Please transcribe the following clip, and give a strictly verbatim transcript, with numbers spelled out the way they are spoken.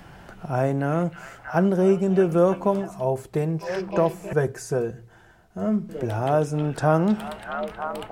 eine anregende Wirkung auf den Stoffwechsel. Blasentang